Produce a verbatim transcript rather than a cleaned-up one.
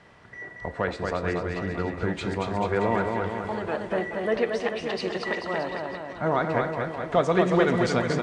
Operations like these with little pooches like Harvey alive. The, the, the legit receptionist, you just quick word. All right, okay, okay. Guys, I'll leave you with them for a second.